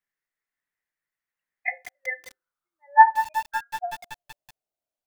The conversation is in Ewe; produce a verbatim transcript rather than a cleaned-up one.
Esi le nuɖusi me la, mia kpɔ be